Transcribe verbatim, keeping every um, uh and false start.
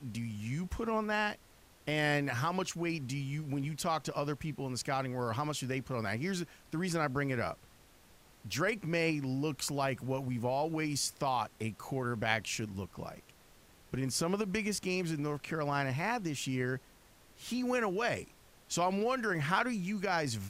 do you put on that? And how much weight do you, when you talk to other people in the scouting world, how much do they put on that? Here's the reason I bring it up. Drake Maye looks like what we've always thought a quarterback should look like. But in some of the biggest games that North Carolina had this year, he went away. So I'm wondering, how do you guys